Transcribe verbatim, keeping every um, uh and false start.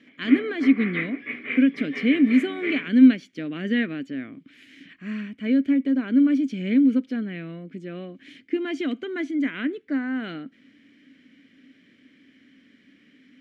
아는 맛이군요. 그렇죠. 제일 무서운 게 아는 맛이죠. 맞아요, 맞아요. 아, 다이어트 할 때도 아는 맛이 제일 무섭잖아요. 그죠? 그 맛이 어떤 맛인지 아니까